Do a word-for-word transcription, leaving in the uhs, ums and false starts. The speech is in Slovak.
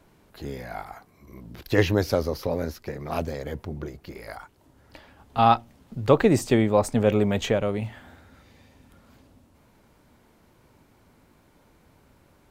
a tešme sa zo Slovenskej mladej republiky. A, a dokedy ste vy vlastne verili Mečiarovi?